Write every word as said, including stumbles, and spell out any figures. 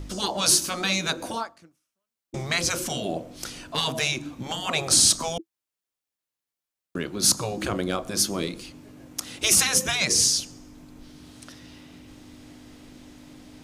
what was for me the quite confusing metaphor of the morning school. It was school coming up this week. He says this: